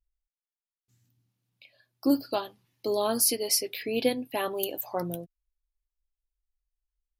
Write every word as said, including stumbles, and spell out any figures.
Glucagon belongs to the secretin family of hormones.